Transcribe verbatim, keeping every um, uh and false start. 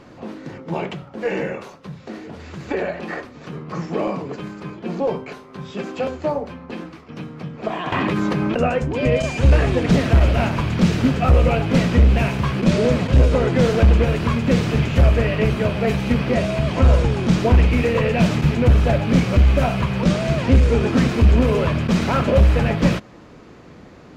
Like air. Thick. Gross. Look, she's just so fast. Like me, imagine again out of that. You otherwise can't deny. The burger when the really you taste it, shove it in your face, you get hurt. Wanna eat it up, you notice that meat was stuff. Heat for the grease was ruined. I'm hooked and I can't